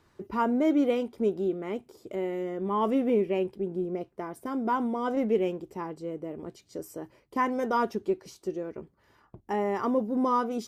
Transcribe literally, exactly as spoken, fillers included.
pembe bir renk mi giymek, e, mavi bir renk mi giymek dersem ben mavi bir rengi tercih ederim açıkçası. Kendime daha çok yakıştırıyorum. E, ama bu mavi